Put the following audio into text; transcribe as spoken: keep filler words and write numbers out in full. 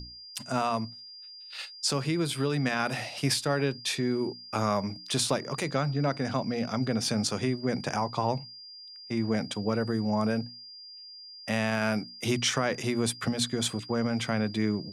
Um, so he was really mad. He started to um, just like, okay, God, you're not going to help me. I'm going to sin. So he went to alcohol. He went to whatever he wanted. And he tried, he was promiscuous with women, trying to do